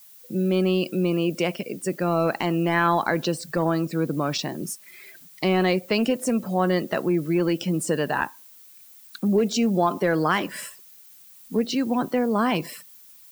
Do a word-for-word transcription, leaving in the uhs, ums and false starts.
many, many decades ago and now are just going through the motions. And I think it's important that we really consider that. Would you want their life? Would you want their life?